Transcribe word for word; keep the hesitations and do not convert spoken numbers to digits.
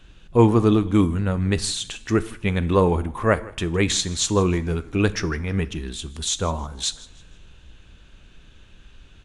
Over the lagoon a mist, drifting and low, had crept, erasing slowly the glittering images of the stars.